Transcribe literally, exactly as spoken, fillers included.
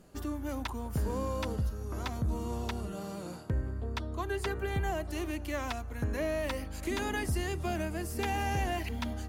Do meu conforto agora. Com disciplina tive que aprender que horas sim para vencer.